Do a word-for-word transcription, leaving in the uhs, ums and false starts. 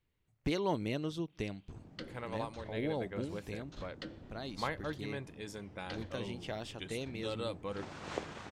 pelo menos o tempo. Kind of né? a lot more negative that goes with it, but para isso. My argument isn't that muita oh, gente acha até mesmo